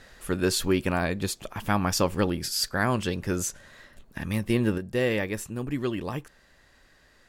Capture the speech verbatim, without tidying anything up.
for this week, and I just I found myself really scrounging because, I mean, at the end of the day, I guess nobody really liked